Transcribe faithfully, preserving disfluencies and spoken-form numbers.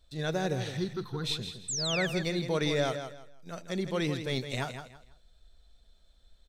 You know, they had a heap of questions. You know, I don't think anybody out, not anybody has been out